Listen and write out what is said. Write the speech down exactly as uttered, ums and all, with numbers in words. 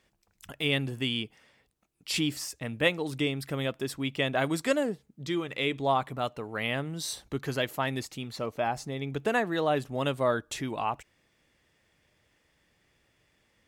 and the Chiefs and Bengals games coming up this weekend. I was going to do an A block about the Rams because I find this team so fascinating, but then I realized one of our two options